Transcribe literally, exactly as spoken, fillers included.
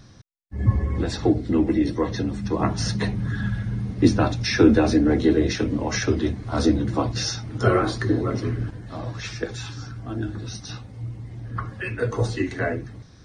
Let's hope nobody is bright enough to ask, is that should as in regulation or should it as in advice? They're asking already. Oh shit, I know, just... Across the U K.